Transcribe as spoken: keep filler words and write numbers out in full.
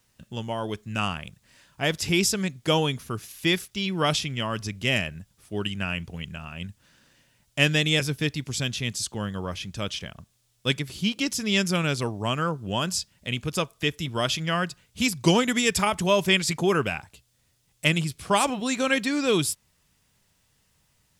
Lamar with nine. I have Taysom going for fifty rushing yards again, forty-nine point nine. And then he has a fifty percent chance of scoring a rushing touchdown. Like, if he gets in the end zone as a runner once and he puts up fifty rushing yards, he's going to be a top twelve fantasy quarterback. And he's probably going to do those.